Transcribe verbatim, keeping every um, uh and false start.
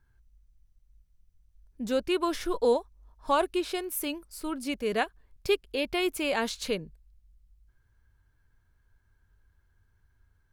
জ্যোতি বসু ও হরকিষেণ সিংহ সুরজিতেরা ঠিক এটাই চেয়ে আসছেন।